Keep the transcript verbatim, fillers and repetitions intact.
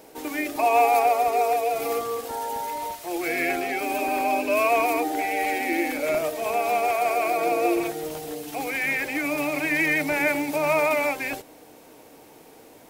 Sweetheart, will you love me ever? Will you remember this?